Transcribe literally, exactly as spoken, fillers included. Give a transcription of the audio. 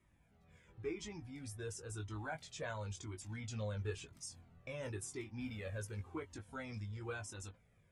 Beijing views this as a direct challenge to its regional ambitions, and its state media has been quick to frame the U S as a